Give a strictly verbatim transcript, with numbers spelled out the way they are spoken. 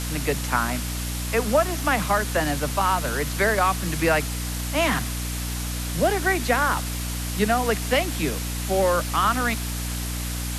and a good time. It, what is my heart then as a father? It's very often to be like, man, what a great job. You know, like, thank you for honoring